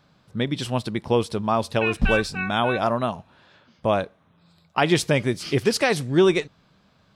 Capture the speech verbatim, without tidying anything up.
Maybe he just wants to be close to Miles Teller's place in Maui. I don't know. But I just think that if this guy's really getting...